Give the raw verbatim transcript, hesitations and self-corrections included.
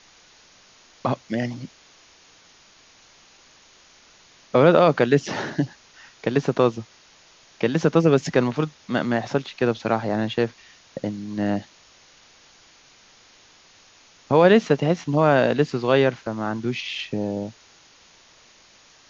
آه، يعني اولاد، اه كان لسه كان لسه طازه. كان لسه طازه، بس كان المفروض ما, ما يحصلش كده بصراحه. يعني انا شايف ان هو لسه، تحس ان هو لسه صغير، فما عندوش